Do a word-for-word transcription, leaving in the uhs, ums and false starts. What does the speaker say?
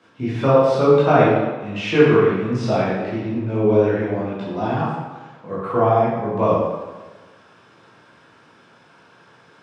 He felt so tight and shivery inside that he didn't know whether he wanted to laugh or cry or both.